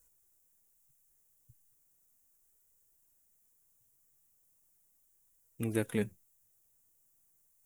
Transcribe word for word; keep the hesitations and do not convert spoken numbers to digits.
Exactly.